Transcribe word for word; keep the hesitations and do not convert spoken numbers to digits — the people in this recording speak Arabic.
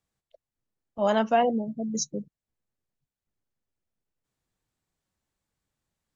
هو انا فعلا ما بحبش كده.